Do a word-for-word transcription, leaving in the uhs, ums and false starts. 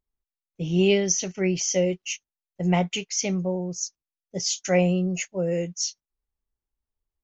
The years of research, the magic symbols, the strange words.